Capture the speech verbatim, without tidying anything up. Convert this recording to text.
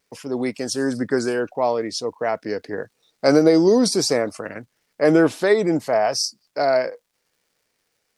for the weekend series because the air quality is so crappy up here. And then they lose to San Fran, and they're fading fast. Uh,